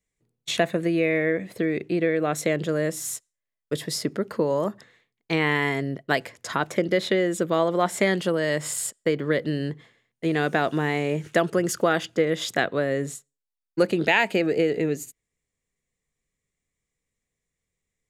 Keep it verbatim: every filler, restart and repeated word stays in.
Chef of the Year through Eater Los Angeles, which was super cool. And like top ten dishes of all of Los Angeles. They'd written, you know, about my dumpling squash dish that was, looking back, it, it, it was